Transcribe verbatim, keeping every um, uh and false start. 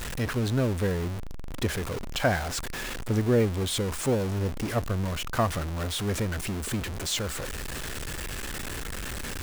It was no very difficult task, for the grave was so full that the uppermost coffin was within a few feet of the surface.